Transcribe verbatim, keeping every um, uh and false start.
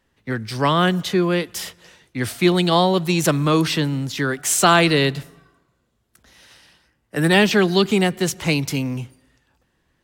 You're drawn to it. You're feeling all of these emotions. You're excited. And then as you're looking at this painting,